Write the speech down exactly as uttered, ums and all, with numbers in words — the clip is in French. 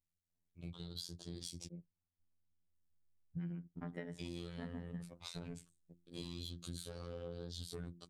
Donc, euh, c'était, c'était, Mhm. Intéressant. et, euh, et j'ai pu faire, euh, j'ai fait le